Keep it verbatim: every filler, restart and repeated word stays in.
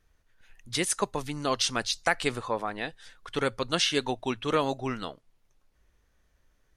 Dziecko powinno otrzymać takie wychowanie, które podnosi jego kulturę ogólną